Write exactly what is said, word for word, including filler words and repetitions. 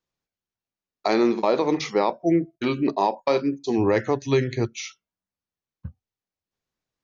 Einen weiteren Schwerpunkt bilden Arbeiten zum Record Linkage.